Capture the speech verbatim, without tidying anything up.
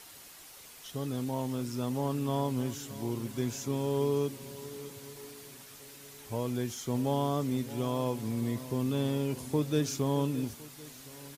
چون امام زمان نامش برده شد، حال شما هم ایجاب میکنه خودشون